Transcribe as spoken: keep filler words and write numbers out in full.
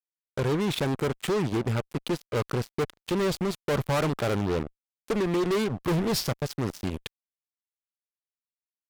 روی شنکر چھُ ییٚمہِ ہفتہٕ کِس ٲخرس پٮ۪ٹھ چنئیس منٛز پرفارم کرن وول تہٕ مےٚ میلے برٛونٛہمِس صفس منٛز سیٖٹ